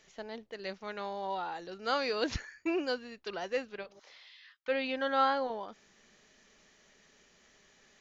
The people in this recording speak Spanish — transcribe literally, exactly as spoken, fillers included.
en el teléfono a los novios. No sé si tú lo haces, pero, pero yo no lo hago.